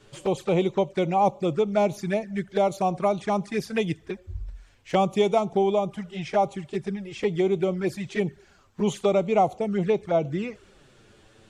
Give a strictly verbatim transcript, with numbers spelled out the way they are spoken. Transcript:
Ağustos'ta helikopterine atladı, Mersin'e nükleer santral şantiyesine gitti. Şantiyeden kovulan Türk İnşaat Şirketi'nin işe geri dönmesi için Ruslara bir hafta mühlet verdiği